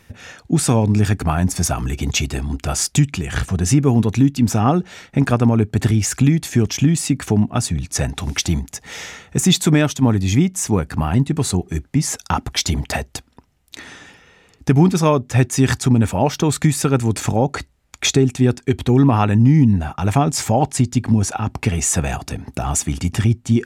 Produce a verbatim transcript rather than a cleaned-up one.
Ausserordentliche Gemeindeversammlung entschieden. Und das deutlich. Von den siebenhundert Leuten im Saal haben gerade einmal etwa dreissig Leute für die Schliessung vom Asylzentrum gestimmt. Es ist zum ersten Mal in der Schweiz, wo eine Gemeinde über so etwas abgestimmt hat. Der Bundesrat hat sich zu einem Vorstoss geäussert, wo die Frage gestellt wird, ob die Olmenhalle neun allenfalls vorzeitig muss abgerissen werden. Das will die dritte